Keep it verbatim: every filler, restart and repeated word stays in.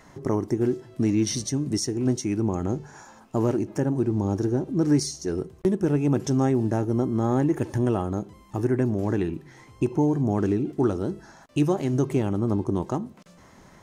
പ്രവൃത്തികൾ നിരീക്ഷിച്ചും വിശകലനം ചെയ്തുമാണ് അവർ ഇത്തരം ഒരു മാതൃക നിർദ്ദേശിച്ചത്. ഇതിനു പിറകെ മറ്റൊന്നായി ഉണ്ടാകുന്ന നാല് ഘട്ടങ്ങളാണ് അവരുടെ മോഡലിൽ ഇപ്പോർ മോഡലിൽ ഉള്ളത്. ഇവ എന്തൊക്കെയാണെന്ന് നമുക്ക് നോക്കാം.